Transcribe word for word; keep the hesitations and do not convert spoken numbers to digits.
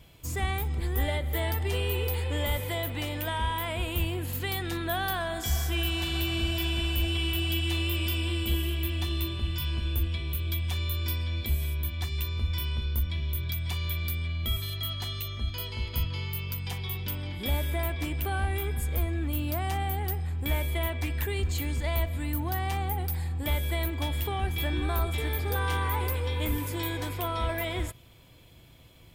Said, let there be, let there be life in the sea. Let there be birds in the air, let there be creatures everywhere, let them go forth and multiply into the forest.